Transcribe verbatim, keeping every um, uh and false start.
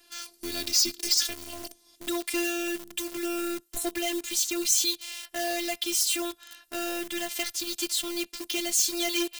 où il a des cycles extrêmement longs. Donc, euh, double problème, puisqu'il y a aussi euh, la question euh, de la fertilité de son époux qu'elle a signalée